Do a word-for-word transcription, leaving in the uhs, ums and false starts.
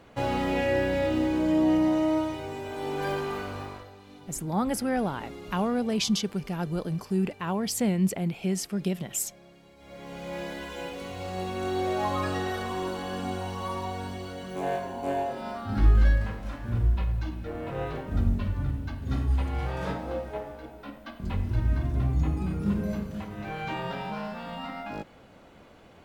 As long as we're alive, our relationship with God will include our sins and His forgiveness.